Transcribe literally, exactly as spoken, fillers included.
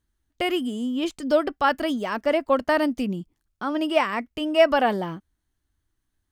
ಆಕ್ಟರಿಗಿ ಇಷ್ಟ್ ದೊಡ್ಡ್ ಪಾತ್ರ ಯಾಕರೇ ಕೊಡ್ತಾರಂತೀನಿ, ಅವನಿಗಿ ಆಕ್ಟಿಂಗೇ ಬರಲ್ಲಾ.